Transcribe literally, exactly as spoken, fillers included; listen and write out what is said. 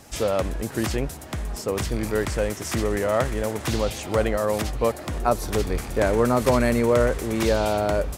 It's um, increasing, so it's going to be very exciting to see where we are. You know, we're pretty much writing our own book. Absolutely, yeah, we're not going anywhere. We, uh,